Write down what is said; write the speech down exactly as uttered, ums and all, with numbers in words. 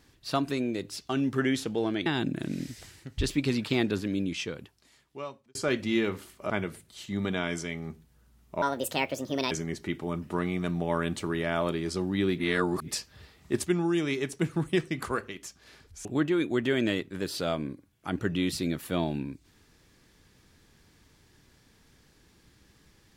something that's unproducible and, and just because you can doesn't mean you should. Well, this idea of kind of humanizing all of these characters and humanizing these people and bringing them more into reality is a really air. It's been really, it's been really great. We're doing, we're doing the, this. Um, I'm producing a film.